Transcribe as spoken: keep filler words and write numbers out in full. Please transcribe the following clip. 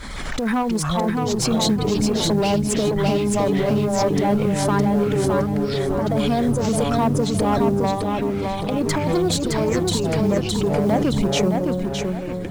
Their homes called institution to exist a landscape hangs on waves or dead and finally defined by the hands of his accomplished daughter-in-law. And he told them a story which became another picture, another picture.